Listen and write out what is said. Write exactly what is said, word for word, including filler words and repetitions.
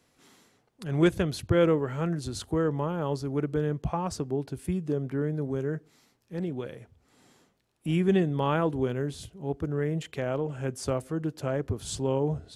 And with them spread over hundreds of square miles, it would have been impossible to feed them during the winter anyway. Even in mild winters, open-range cattle had suffered a type of slow,